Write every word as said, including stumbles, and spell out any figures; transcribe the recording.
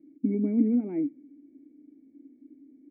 รู้ไหมวันนี้วันอะไร